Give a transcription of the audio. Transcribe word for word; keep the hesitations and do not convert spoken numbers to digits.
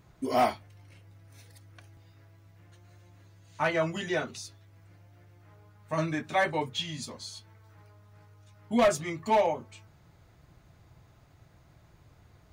You are? I am Williams, from the tribe of Jesus, who has been called